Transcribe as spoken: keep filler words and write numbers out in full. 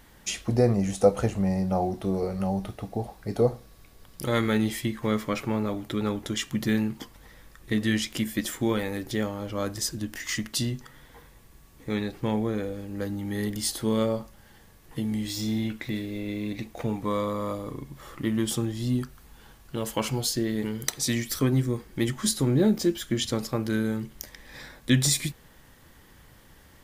Shippuden et juste après je mets Naruto, euh, Naruto tout court. Et toi? Ouais, magnifique, ouais, franchement, Naruto, Naruto Shippuden, les deux, j'ai kiffé de fou, rien à dire, hein. J'ai regardé ça depuis que je suis petit. Et honnêtement, ouais, euh, l'animé, l'histoire, les musiques, les, les combats, les leçons de vie. Non, franchement, c'est c'est du très haut niveau. Mais du coup, ça tombe bien, tu sais, parce que j'étais en train de, de discuter